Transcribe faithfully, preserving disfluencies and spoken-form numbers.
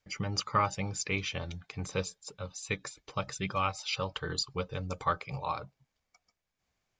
Richmond's Crossing station consists of six plexiglass shelters within the parking lot.